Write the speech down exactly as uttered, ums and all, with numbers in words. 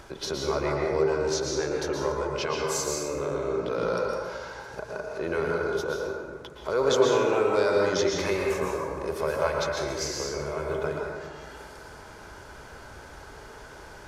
to Muddy Waters, and then to Robert Johnson, and uh, uh, you know, uh, I always wanted to know where music came from if I liked it.